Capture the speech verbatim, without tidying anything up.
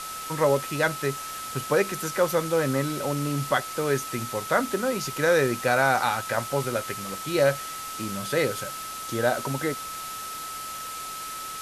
un robot gigante, pues puede que estés causando en él un impacto este, importante, ¿no? Y se quiera dedicar a, a campos de la tecnología y no sé, o sea, quiera como que